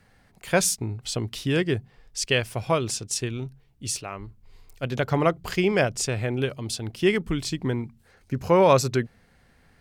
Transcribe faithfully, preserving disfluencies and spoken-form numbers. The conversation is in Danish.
kristen som kirke skal forholde sig til islam. Og det der kommer nok primært til at handle om sådan kirkepolitik, men vi prøver også at dykke